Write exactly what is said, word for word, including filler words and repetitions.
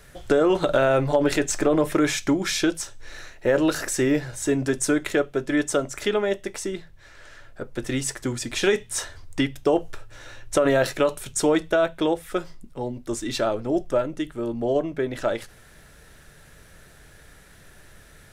Ähm, habe mich jetzt gerade noch frisch geduscht. Herrlich gewesen. Es waren jetzt wirklich etwa dreiundzwanzig Kilometer gewesen. Etwa dreissigtausend Schritte. Tipptopp. Jetzt habe ich eigentlich gerade für zwei Tage gelaufen. Und das ist auch notwendig, weil morgen bin ich eigentlich